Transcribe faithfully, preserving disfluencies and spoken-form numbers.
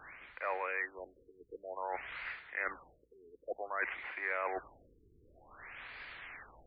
L A, then tomorrow, and a couple nights in Seattle.